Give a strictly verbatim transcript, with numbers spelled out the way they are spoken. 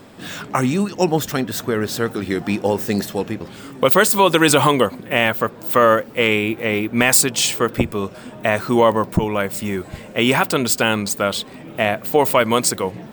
Are you almost trying to square a circle here, be all things to all people? Well, first of all, there is a hunger uh, for for a, a message for people uh, who are of a pro-life view. Uh, you have to understand that uh, four or five months ago,